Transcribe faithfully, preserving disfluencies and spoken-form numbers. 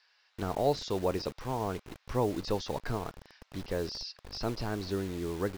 Now also, what is a pro? Pro, it's also a con, because sometimes during your reg